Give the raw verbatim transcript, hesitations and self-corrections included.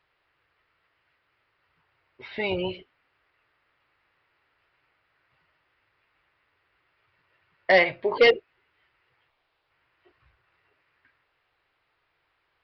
Sim. É, porque